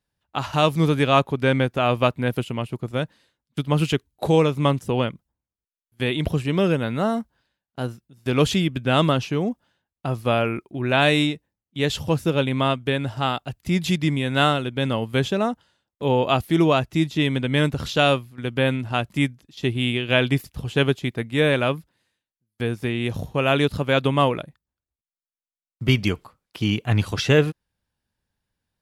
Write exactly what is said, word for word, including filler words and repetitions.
אהבנו את הדירה הקודמת, אהבת נפש או משהו כזה, פשוט משהו שכל הזמן צורם. ואם חושבים על רננה, אז זה לא שהיא איבדה משהו, אבל אולי יש חוסר הלימה בין העתיד שהיא דמיינה לבין ההווה שלה, או אפילו העתיד שהיא מדמיינת עכשיו לבין העתיד שהיא ריאליסטית חושבת שהיא תגיע אליו, וזה יכולה להיות חוויה דומה אולי. בדיוק, כי אני חושב